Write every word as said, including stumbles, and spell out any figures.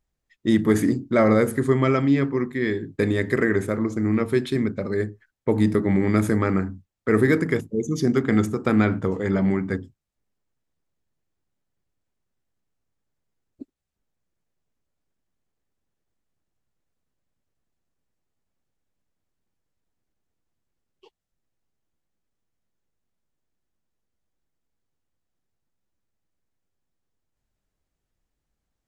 Y pues sí, la verdad es que fue mala mía porque tenía que regresarlos en una fecha y me tardé poquito, como una semana. Pero fíjate que hasta eso siento que no está tan alto en la multa aquí.